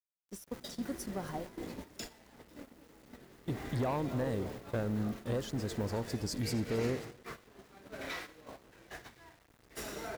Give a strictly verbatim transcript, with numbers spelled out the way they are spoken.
Disruptive zu behalten? Ja und nein. Ähm, erstens ist mal so, dass unsere Idee